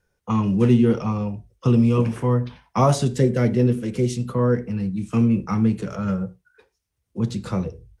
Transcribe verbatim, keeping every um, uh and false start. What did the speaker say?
um, what are you um, pulling me over for? I also take the identification card and then, you feel me? I make a, uh, what you call it?